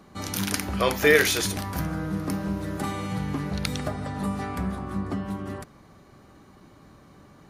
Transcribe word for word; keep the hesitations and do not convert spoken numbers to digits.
Home theater system.